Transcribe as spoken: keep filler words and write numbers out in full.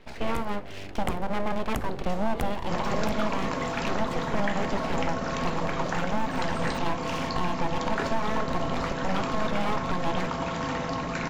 Creada que de alguna manera contribuye a esta manera a no sufrir el diseño de la salud, de la salud, de la depresión, de la circulatoria, de la